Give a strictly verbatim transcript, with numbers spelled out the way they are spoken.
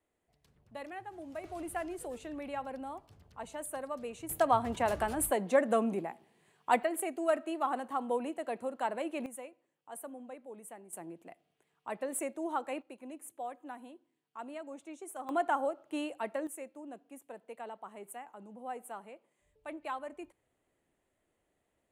दरम्यान आता मुंबई पोलिसांनी सोशल मीडियावरनं अशा सर्व बेशिस्त वाहन चालकांना सज्जड दम दिलाय। अटल सेतूवरती वाहनं थांबवली तर कठोर कारवाई केली जाईल असं मुंबई पोलिसांनी सांगितलंय। अटल सेतू हा काही पिकनिक स्पॉट नाही। आम्ही या गोष्टीशी सहमत आहोत की अटल सेतू नक्कीच प्रत्येकाला पाहायचा आहे, अनुभवायचा आहे, पण त्यावरती